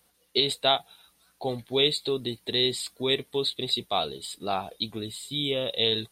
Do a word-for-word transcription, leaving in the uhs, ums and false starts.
Está compuesto de tres cuerpos principales: la iglesia, el